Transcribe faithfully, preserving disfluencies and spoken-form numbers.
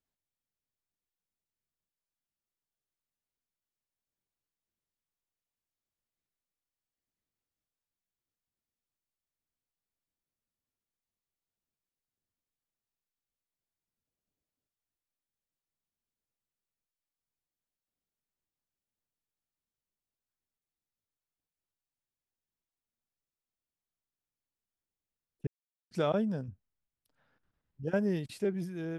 Aynen. Yani işte biz e,